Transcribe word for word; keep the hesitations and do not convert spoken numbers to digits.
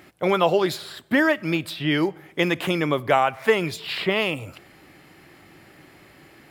And when the Holy Spirit meets you in the kingdom of God, things change.